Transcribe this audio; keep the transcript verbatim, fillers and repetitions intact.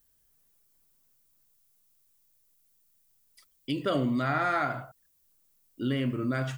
Então, na. Lembro, na, tipo,